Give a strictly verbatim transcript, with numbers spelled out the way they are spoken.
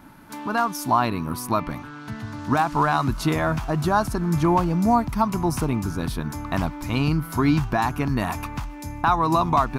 without sliding or slipping. Wrap around the chair, adjust and enjoy a more comfortable sitting position and a pain-free back and neck. Our lumbar